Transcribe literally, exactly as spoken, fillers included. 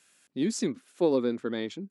You seem full of information.